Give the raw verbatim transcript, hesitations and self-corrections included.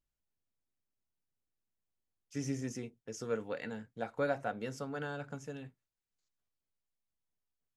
Sí, sí, sí, sí, es súper buena. Las cuecas también son buenas las canciones.